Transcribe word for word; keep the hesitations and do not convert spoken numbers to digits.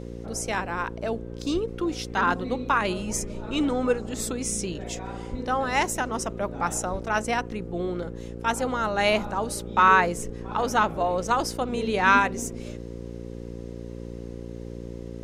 O Ceará é o quinto estado do país em número de suicídio. Então essa é a nossa preocupação, trazer à tribuna, fazer um alerta aos pais, aos avós, aos familiares,